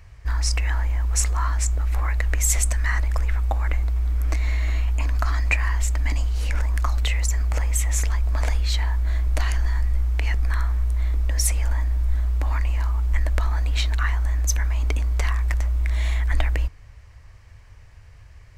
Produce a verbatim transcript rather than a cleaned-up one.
Australia was lost before it could be systematically recorded. In contrast, many healing cultures in places like Malaysia, Thailand, Vietnam, New Zealand, Borneo, and the Polynesian Islands remained intact and are being